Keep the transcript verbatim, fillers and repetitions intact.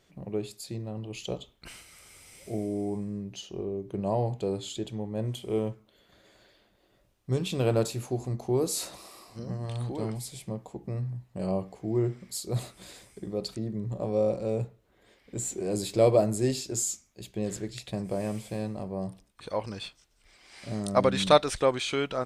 Oder ich ziehe in eine andere Stadt. Und äh, genau, da steht im Moment äh, München relativ hoch im Kurs. Hm, äh, cool. Da muss ich mal gucken. Ja, cool. Ist äh, übertrieben. Aber äh, ist, also ich glaube an sich ist, ich bin jetzt wirklich kein Bayern-Fan, aber Ich auch nicht. Aber die ähm, Stadt ist, glaube ich, schön